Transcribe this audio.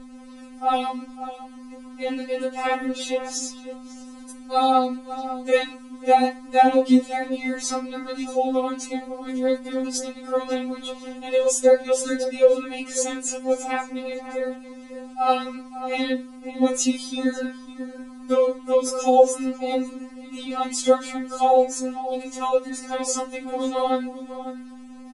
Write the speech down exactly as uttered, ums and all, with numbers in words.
um, in, in the partnerships, um, then that, that'll give that ear something to really hold on to when you're, you're listening to girl language, and it'll start, you'll start to be able to make sense of what's happening in there. Um, and once you hear those, those calls and, and the unstructured calls, and you can tell that there's kind of something going on,